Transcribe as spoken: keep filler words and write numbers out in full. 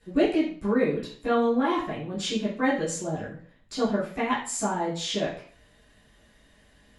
The wicked brute fell a-laughing when she had read this letter, till her fat sides shook.